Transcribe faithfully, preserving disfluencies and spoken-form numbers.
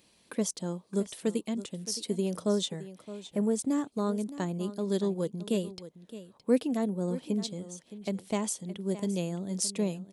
Crystal looked for the entrance to the enclosure and was not long in finding a little wooden gate, working on willow hinges and fastened with a nail and string.